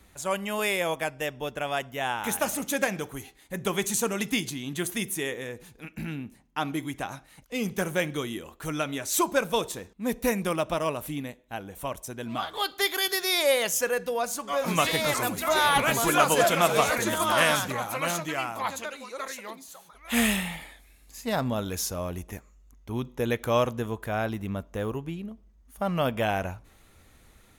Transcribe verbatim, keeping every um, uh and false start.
Sogno io che devo travagliare. Che sta succedendo qui? Dove ci sono litigi, ingiustizie, eh, ambiguità, intervengo io con la mia super voce, mettendo la parola fine alle forze del male. Ma non ti credi di essere tu a super voce? Ma che cosa vuoi dire? Con quella voce, ma vattene, andiamo, andiamo. Siamo alle solite. Tutte le corde vocali di Matteo Rubino fanno a gara.